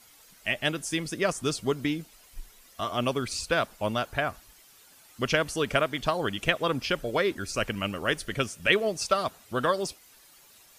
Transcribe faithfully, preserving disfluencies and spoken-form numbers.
And it seems that, yes, this would be a another step on that path, which absolutely cannot be tolerated. You can't let them chip away at your Second Amendment rights because they won't stop, regardless